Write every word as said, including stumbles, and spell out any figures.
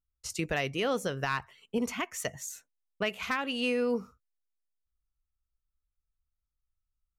stupid ideals of that in Texas. Like, how do you...